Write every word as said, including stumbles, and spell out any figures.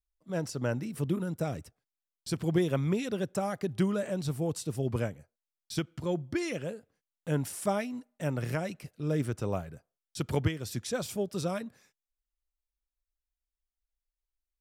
mensen, man, die verdoen hun tijd. Ze proberen meerdere taken, doelen enzovoorts te volbrengen. Ze proberen een fijn en rijk leven te leiden. Ze proberen succesvol te zijn.